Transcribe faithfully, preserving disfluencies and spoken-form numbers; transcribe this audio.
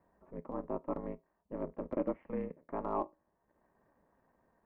tými komentátormi, neviem, ten predošlý kanál.